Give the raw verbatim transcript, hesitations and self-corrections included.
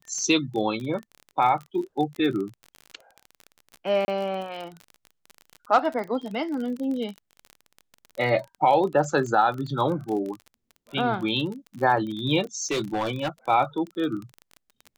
cegonha, pato ou peru? É... Qual que é a pergunta mesmo? Não entendi. É, qual dessas aves não voa? Pinguim, ah. galinha, cegonha, pato ou peru?